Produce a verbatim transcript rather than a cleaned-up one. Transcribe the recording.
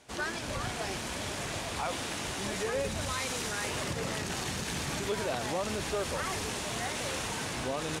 Running this way. I, you did it? The lighting right. Look at that. Run in the circle. Run in the